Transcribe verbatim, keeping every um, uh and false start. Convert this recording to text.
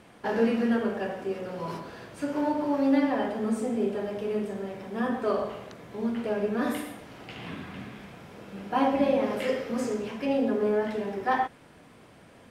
アドリブなのかっていうのもそこもこう見ながら楽しんでいただけるんじゃないかなと思っております。バイプレイヤーズもしにひゃくにんの名脇役が